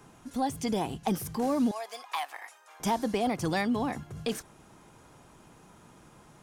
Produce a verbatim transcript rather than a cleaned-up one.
Plus today and score more than ever. Tap the banner to learn more. Ex-